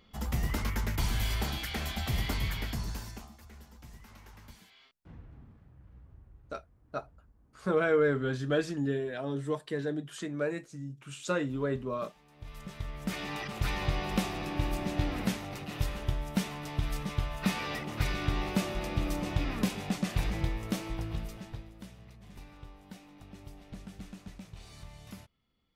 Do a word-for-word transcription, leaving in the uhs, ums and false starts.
Ah, ah. Ouais, ouais, bah, j'imagine les- un joueur qui a jamais touché une manette, il touche ça, il, ouais, il doit.